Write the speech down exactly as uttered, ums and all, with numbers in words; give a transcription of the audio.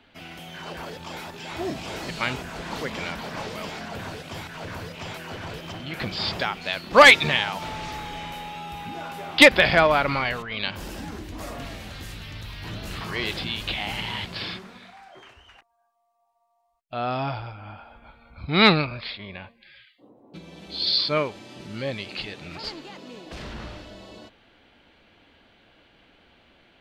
If I'm quick enough, oh well. You can stop that right now! Get the hell out of my arena! Pretty cat. Ah. Uh, hmm, Sheena. So many kittens.